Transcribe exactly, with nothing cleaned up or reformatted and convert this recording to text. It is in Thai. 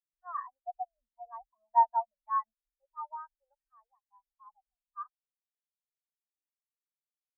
ค่ะอันนี้ก็เป็นหนึ่งไฮไลท์ของโรงแรมเราเหมือนกันไม่ทราบว่าคุณลูกค้าอยากจะทานแบบไหนคะ